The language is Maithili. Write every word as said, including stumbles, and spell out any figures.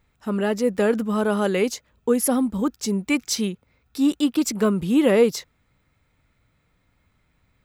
हमरा जे दर्द भऽ रहल अछि ओहिसँ हम बहुत चिन्तित छी। की ई किछु गम्भीर अछि?